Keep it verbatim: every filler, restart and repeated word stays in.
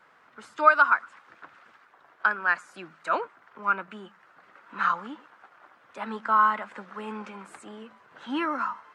Restore the heart. Unless you don't want to be Maui, demigod of the wind and sea, hero